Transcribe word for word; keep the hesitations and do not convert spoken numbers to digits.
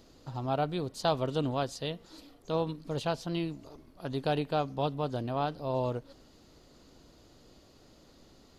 हमारा भी उत्साहवर्धन हुआ इससे। तो प्रशासनिक अधिकारी का बहुत बहुत धन्यवाद। और